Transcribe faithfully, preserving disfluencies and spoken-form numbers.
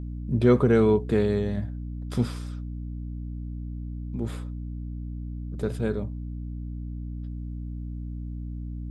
Yo creo que... Uf, uf, el tercero.